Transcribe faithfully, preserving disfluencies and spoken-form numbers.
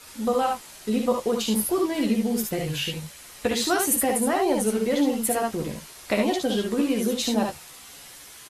была либо очень скудной, либо устаревшей. Пришлось искать знания в зарубежной литературе. Конечно же, были изучены